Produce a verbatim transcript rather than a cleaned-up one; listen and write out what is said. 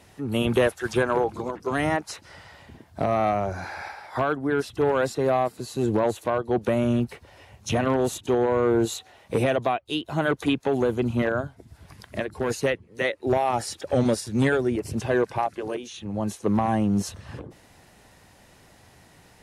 named after General Grant, uh, hardware store, S A offices, Wells Fargo Bank, general stores. It had about eight hundred people living here. And of course, that, that lost almost nearly its entire population once the mines